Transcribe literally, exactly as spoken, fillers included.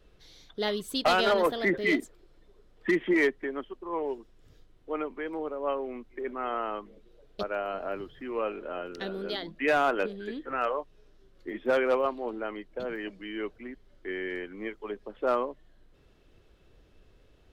la visita ah, que no, van a hacer sí, las pedidas. Sí, sí, sí este, nosotros, bueno, hemos grabado un tema para alusivo al, al, al mundial, al, mundial, al uh-huh. seleccionado, y ya grabamos la mitad de un videoclip eh, el miércoles pasado.